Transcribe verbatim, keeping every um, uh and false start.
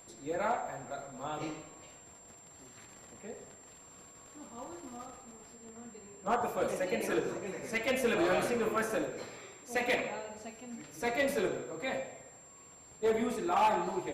Era and Mag. Okay? So how is Mag not Not the first, second syllable. Second syllable, you are using the first syllable. Second. Second. Second syllable, okay? They have used La and Lu here.